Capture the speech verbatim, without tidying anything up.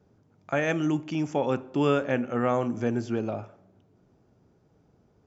I am looking for a tour and around Venezuela